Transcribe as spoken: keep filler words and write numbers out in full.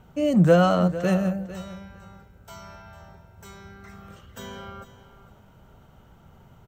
だって